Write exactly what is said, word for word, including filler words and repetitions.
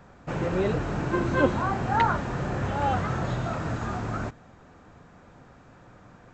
Emil. Sus.